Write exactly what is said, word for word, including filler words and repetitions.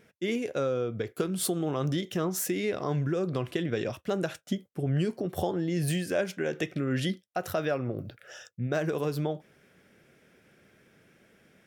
Et euh, bah, comme son nom l'indique, hein, c'est un blog dans lequel il va y avoir plein d'articles pour mieux comprendre les usages de la technologie à travers le monde. Malheureusement,